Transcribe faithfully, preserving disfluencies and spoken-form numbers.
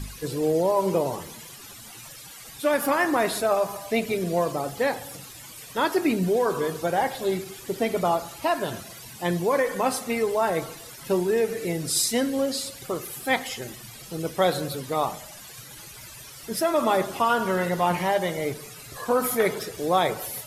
is long gone. So I find myself thinking more about death. Not to be morbid, but actually to think about heaven and what it must be like to live in sinless perfection in the presence of God. And some of my pondering about having a perfect life